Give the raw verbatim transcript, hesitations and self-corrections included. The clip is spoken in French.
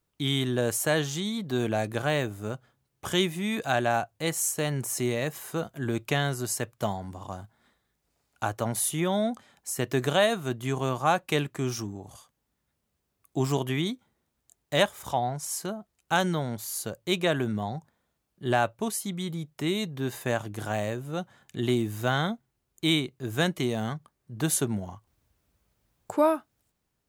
Il s'agit de la grève prévue à la S N C F le quinze septembre. Attention, cette grève durera quelques jours. Aujourd'hui, Air France annonce également la possibilité de faire grève les vingt et vingt et un de ce mois. Quoi ?